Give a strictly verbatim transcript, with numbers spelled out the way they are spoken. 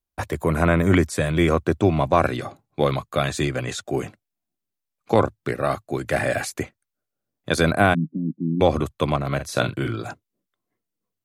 Lähti, kun hänen ylitseen liihotti tumma varjo voimakkain siiveniskuin. Korppi raakkui käheästi, ja sen ääni lohduttomana metsän yllä.